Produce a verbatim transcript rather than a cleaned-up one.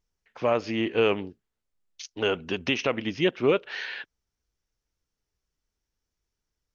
quasi ähm, äh, de- destabilisiert wird,